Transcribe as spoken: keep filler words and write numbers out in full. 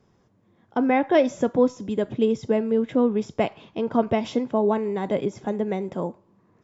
America is supposed to be the place where mutual respect and compassion for one another is fundamental